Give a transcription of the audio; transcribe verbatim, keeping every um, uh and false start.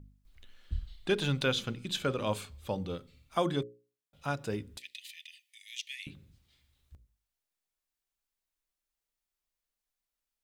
Dit is een test van iets verderaf van de Audio A T twintig veertig U S B.